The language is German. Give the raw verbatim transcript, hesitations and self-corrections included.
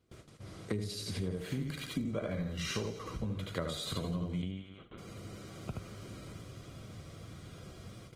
Es verfügt über einen Shop und Gastronomie.